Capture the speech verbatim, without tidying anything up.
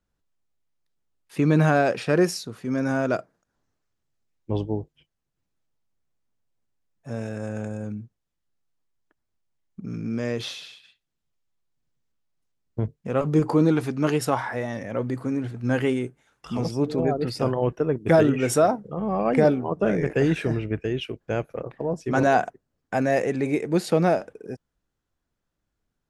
في منها شرس وفي منها لا. مظبوط. آه ماشي. مم. يا رب يكون اللي في دماغي صح، يعني يا رب يكون اللي في دماغي خلاص مظبوط بقى وجبته عرفت، انا صح. قلت لك كلب بتعيش. صح. اه ايوه، ما قلت كلب لك أيوة. بتعيش ومش بتعيش وبتاع، فخلاص ما يبقى هو. انا انا اللي جي... بص هو انا